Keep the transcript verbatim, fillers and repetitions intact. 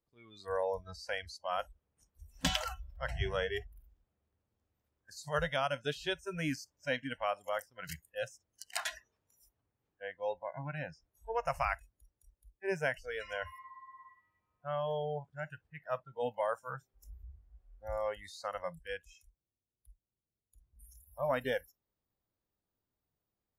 clues are all in the same spot. Fuck you, lady. I swear to God, if this shit's in these safety deposit boxes, I'm gonna be pissed. Okay, gold bar. Oh, it is. Oh, what the fuck? It is actually in there. Oh, do I have to pick up the gold bar first? Oh, you son of a bitch. Oh, I did.